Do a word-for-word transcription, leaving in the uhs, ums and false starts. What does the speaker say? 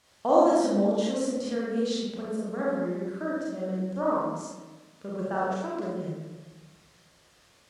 All the tumultuous interrogation points of reverie recurred to him in throngs, but without troubling him.